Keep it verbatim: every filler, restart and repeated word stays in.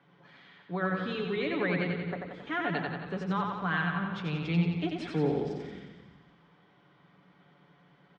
where he reiterated that Canada does not plan on changing its rules.